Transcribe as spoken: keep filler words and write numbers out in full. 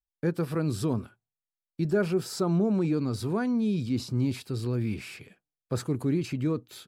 Это френд-зона. И даже в самом ее названии есть нечто зловещее, поскольку речь идет